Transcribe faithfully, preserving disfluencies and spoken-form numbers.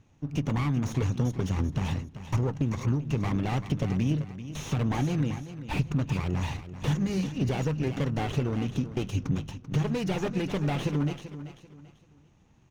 की तमाम मसलहतों को जानता है और वो अपनी मखलूक के मामलात की तदबीर फरमाने में हिकमत वाला है। घर में इजाजत लेकर दाखिल होने की एक हिकमत, घर में इजाजत लेकर दाखिल होने की